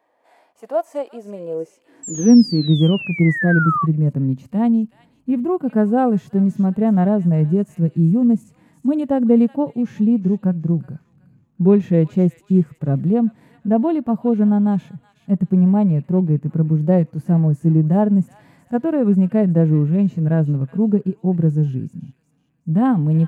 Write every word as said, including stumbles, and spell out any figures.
Ситуация изменилась. Джинсы и газировка перестали быть предметом мечтаний, и вдруг оказалось, что, несмотря на разное детство и юность, мы не так далеко ушли друг от друга. Большая часть их проблем до боли похожа на наши. Это понимание трогает и пробуждает ту самую солидарность, которая возникает даже у женщин разного круга и образа жизни. Да, мы не